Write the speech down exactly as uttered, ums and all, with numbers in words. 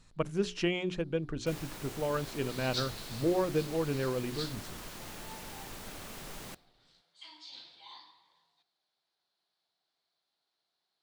But this change had been presented to Florence in a manner more than ordinarily burdensome.